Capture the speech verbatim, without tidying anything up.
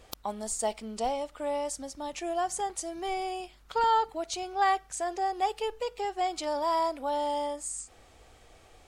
On the second day of Christmas my true love sent to me Clark watching Lex and a naked pic of Angel and Wes.